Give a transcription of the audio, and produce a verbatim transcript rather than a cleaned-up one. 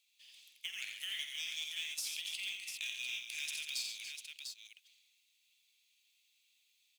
Alright, very well, alright, switching to past episode, past episode.